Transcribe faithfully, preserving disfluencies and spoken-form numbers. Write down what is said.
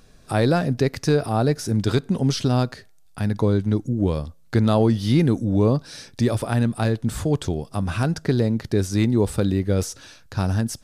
Ayla entdeckte Alex im dritten Umschlag eine goldene Uhr. Genau jene Uhr, die auf einem alten Foto am Handgelenk des Seniorverlegers Karl-Heinz